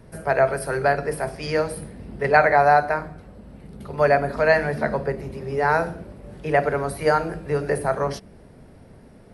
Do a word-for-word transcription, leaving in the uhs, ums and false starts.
para resolver desafíos de larga data, como la mejora de nuestra competitividad y la promoción de un desarrollo